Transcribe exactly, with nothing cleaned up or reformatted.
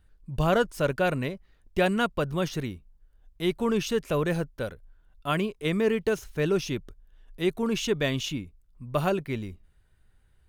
भारत सरकारने त्यांना पद्मश्री एकोणीसशे चौऱ्याहत्तर आणि एमेरिटस फेलोशिप एकोणीसशे ब्याऐंशी बहाल केली.